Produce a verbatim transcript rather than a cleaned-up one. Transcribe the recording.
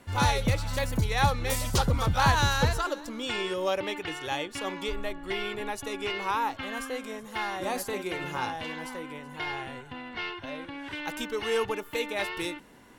Pipe, yeah, she stressing me out, man, she fucking my vibe. But it's all up to me, what to make of this life. So I'm getting that green and I stay getting high. And I stay getting high. Yeah, I stay getting high. And I stay getting high. Hey, I keep it real with a fake ass bitch.